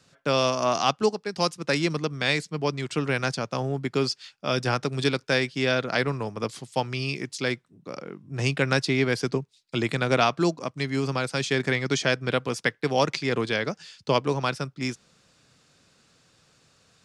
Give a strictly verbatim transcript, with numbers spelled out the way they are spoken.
अ, आप लोग अपने थॉट्स बताइए, मतलब मैं इसमें बहुत न्यूट्रल रहना चाहता हूँ बिकॉज़ अ, जहाँ तक मुझे लगता है कि यार आई डोंट नो, मतलब फॉर मी इट्स लाइक नहीं करना चाहिए वैसे तो। लेकिन अगर आप लोग अपने व्यूज़ हमारे साथ शेयर करेंगे तो शायद मेरा पर्सपेक्टिव और क्लियर हो जाएगा। तो आप लोग हमारे साथ प्लीज़